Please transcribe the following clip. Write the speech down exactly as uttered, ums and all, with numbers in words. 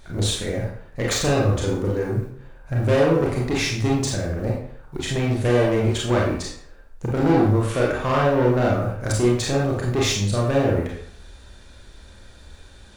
atmosphere external to the balloon and vary the conditions internally, which means varying its weight, the balloon will float higher or lower as the internal conditions are varied.